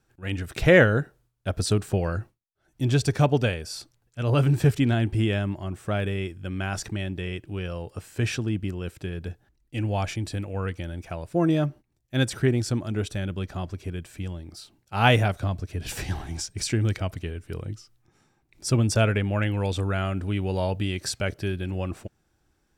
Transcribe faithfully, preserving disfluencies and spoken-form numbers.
Range of Care, episode four, in just a couple days. At eleven fifty-nine p.m. on Friday, the mask mandate will officially be lifted in Washington, Oregon, and California, and it's creating some understandably complicated feelings. I have complicated feelings, extremely complicated feelings. So when Saturday morning rolls around, we will all be expected in one form